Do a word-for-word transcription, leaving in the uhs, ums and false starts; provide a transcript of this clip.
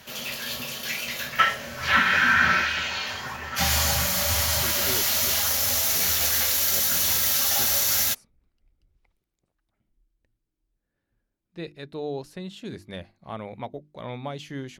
で、えっと、先週ですね、あの、まあ、こあの毎週